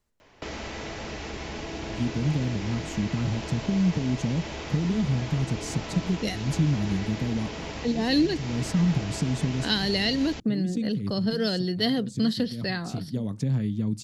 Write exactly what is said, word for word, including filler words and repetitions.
日本嘅蒙納殊大學就公布咗佢呢一項價值十七億五千萬元嘅計劃。لعلمك آه لعلمك من القاهرة لدهب اثناشر ساعة. 又或者係幼稚